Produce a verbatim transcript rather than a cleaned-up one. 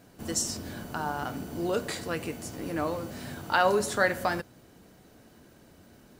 This um, look, like it's, you know, I always try to find